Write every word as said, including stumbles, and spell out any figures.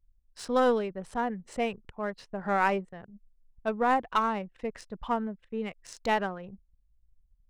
Slowly the sun sank towards the horizon, a red eye fixed upon the phoenix steadily.